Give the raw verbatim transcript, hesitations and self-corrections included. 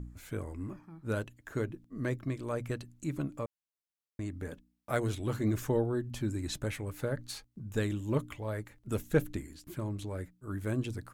film mm-hmm. that could make me like it even a tiny bit. I was looking forward to the special effects. They look like the fifties. Films like Revenge of the